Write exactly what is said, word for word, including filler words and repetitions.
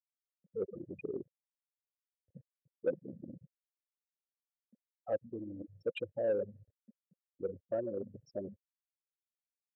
So like, I've been such a hard, but finally, it's